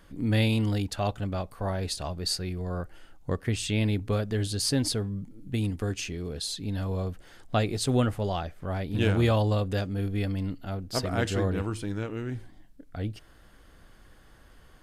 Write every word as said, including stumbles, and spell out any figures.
mainly talking about Christ, obviously, or or Christianity, but there's a sense of being virtuous, you know, of like It's a Wonderful Life, right? You yeah. know, we all love that movie. I mean, I would say I've majority. actually never seen that movie. Are you?